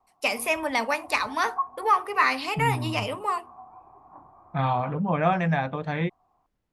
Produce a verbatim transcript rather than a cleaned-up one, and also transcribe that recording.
chặn xe mình là quan trọng á, đúng không? Cái bài hát Ừ. đó là như vậy đúng không? Ờ, đúng rồi đó, nên là tôi thấy